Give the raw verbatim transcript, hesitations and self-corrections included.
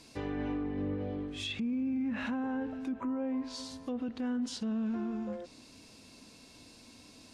She had the grace of a dancer,